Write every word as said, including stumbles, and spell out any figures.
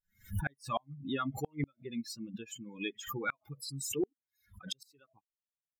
Hey Tom, yeah, I'm calling about getting some additional electrical outputs installed. I just set up a